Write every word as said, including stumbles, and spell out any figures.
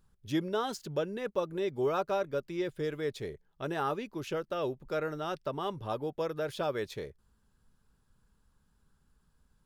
Gymnast બંને પગને ગોળાકાર ગતિએ ફેરવે છે અને આવી કુશળતા ઉપકરણના તમામ ભાગો પર દર્શાવે છે.